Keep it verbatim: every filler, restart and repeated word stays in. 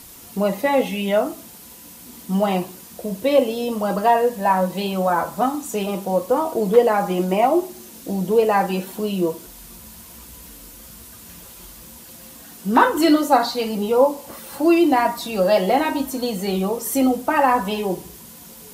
Moi faire jus, moi couper li, moi bral laver avant, c'est important. Ou doit laver main ou doit laver fruit yo. Mam di nous ça chéri yo, fruit naturel, les n'a utiliser yo, si nous pas laver yo